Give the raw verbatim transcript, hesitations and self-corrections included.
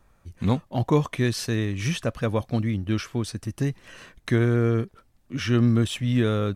Non. Encore que c'est juste après avoir conduit une deux chevaux cet été que je me suis euh,